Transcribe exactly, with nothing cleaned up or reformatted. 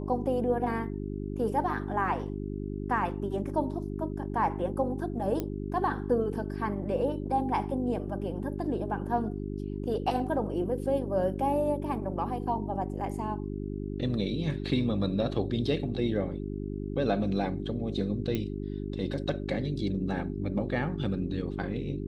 công ty đưa ra thì các bạn lại cải tiến cái công thức cải tiến công thức đấy, các bạn tự thực hành để đem lại kinh nghiệm và kiến thức tích lũy cho bản thân. Thì em có đồng ý với với, với cái cái hành động đó hay không, và, và tại sao? Em nghĩ nha, khi mà mình đã thuộc biên chế công ty rồi, với lại mình làm trong môi trường công ty, thì các tất cả những gì mình làm, mình báo cáo thì mình đều phải